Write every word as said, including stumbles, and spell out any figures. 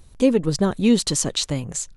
David was not used to such things.